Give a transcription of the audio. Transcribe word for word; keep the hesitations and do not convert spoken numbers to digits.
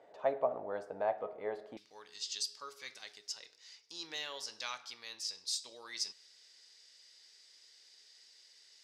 type on, whereas the MacBook Air's keyboard is just perfect. I could type emails and documents and stories and